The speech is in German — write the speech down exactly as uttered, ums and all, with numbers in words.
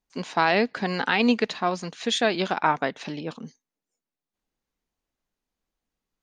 Im schlimmsten Fall können einige tausend Fischer ihre Arbeit verlieren.